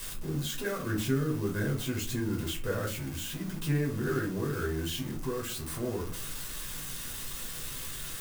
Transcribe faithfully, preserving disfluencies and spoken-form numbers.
When the scout returned with answers to the dispatches, he became very wary as he approached the fort.